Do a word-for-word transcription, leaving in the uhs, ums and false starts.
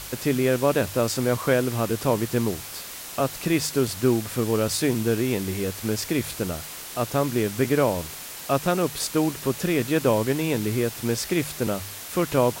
Till er var detta som jag själv hade tagit emot. Att Kristus dog för våra synder i enlighet med skrifterna, att han blev begravd, att han uppstod på tredje dagen i enlighet med skrifterna, förtag